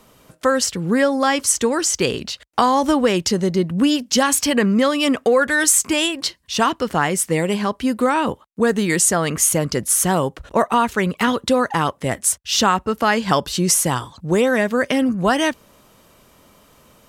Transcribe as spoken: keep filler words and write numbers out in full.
First real-life store stage, all the way to the did we just hit a million orders stage? Shopify's there to help you grow. Whether you're selling scented soap or offering outdoor outfits, Shopify helps you sell. Wherever and whatever.